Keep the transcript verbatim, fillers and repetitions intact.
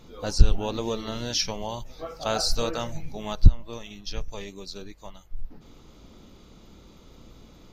از اقبال بلند شما قصد دارم حکومتم رو اینجا پایه‌گذاری کنم.